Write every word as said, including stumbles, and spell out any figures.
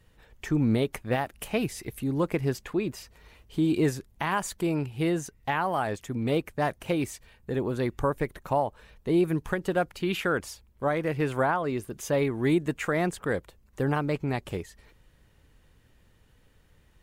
to make that case. If you look at his tweets, he is asking his allies to make that case that it was a perfect call. They even printed up T-shirts, right, at his rallies that say, read the transcript. They're not making that case.